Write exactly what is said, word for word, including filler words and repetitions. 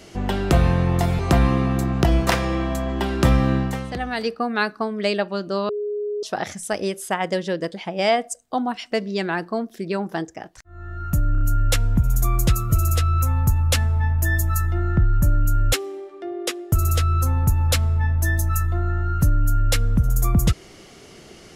السلام عليكم، معكم ليلى بودور، أخصائية السعادة وجودة الحياة، ومرحبا بيا معكم في اليوم أربعة وعشرين.